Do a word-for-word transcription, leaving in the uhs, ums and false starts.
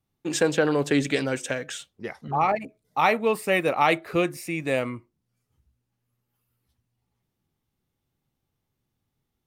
Cincinnati is getting those tags. Yeah. I I will say that I could see them